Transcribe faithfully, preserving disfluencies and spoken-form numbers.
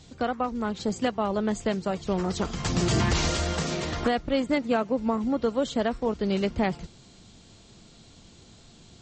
Qarabağ münaqişəsi ilə bağlı məsələ müzakirə olunacaq. Və Prezident Yaqub Mahmudovu şərəf ordeni ilə tərtib